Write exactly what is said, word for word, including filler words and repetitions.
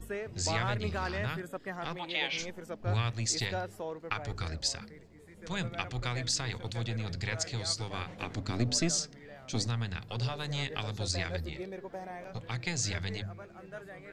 से बाहर निकाले, फिर सबके हाथ में ये देखेंगे, फिर सबका इसका सौ रुपए apokalypsa. Pojem apokalypsa je odvodený od gréckeho slova apokalypsis, čo znamená odhalenie alebo zjavenie. No aké zjavenie